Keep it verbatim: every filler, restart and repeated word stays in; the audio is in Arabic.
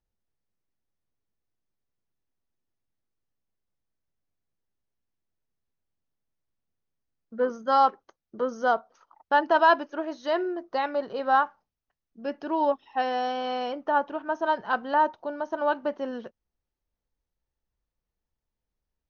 بالظبط بالظبط. فانت بقى بتروح الجيم تعمل ايه بقى؟ بتروح آه انت هتروح مثلا قبلها تكون مثلا وجبة ال...